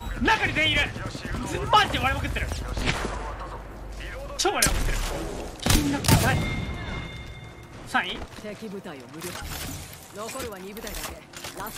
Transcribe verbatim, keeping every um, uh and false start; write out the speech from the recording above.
中に全員いる。マジで割れまくってる。超割れまくってる。みんな硬い。さんい敵部隊を無力。残るはに部隊だけ。